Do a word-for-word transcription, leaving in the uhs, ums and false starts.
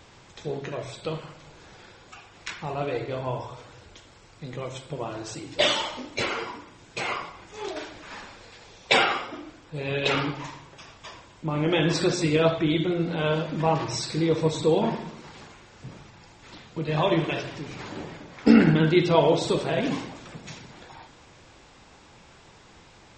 två gröfter. Alla väggar har en gröft på varje sida. Eh, Mange mennesker sier at Bibelen er vanskelig å forstå, og det har de jo rett i. Men de tar også feil.